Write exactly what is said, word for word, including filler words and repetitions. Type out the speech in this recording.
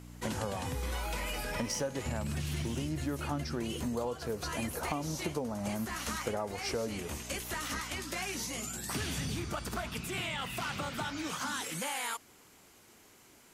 in Haran, and said to him, leave your country and relatives and come to the land that I will show you. It's a hot invasion. Crimson, he about to break it down. Five alarm, you hot now.